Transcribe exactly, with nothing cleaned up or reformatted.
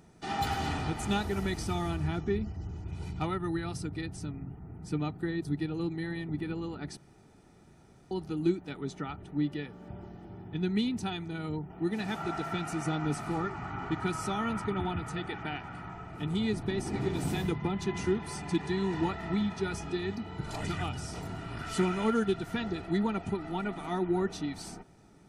It's not going to make Sauron happy. However, we also get some some upgrades. We get a little Mirian. We get a little exp all of the loot that was dropped. We get. In the meantime, though, we're going to have the defenses on this fort because Sauron's going to want to take it back. And he is basically going to send a bunch of troops to do what we just did to us. So in order to defend it, we want to put one of our war chiefs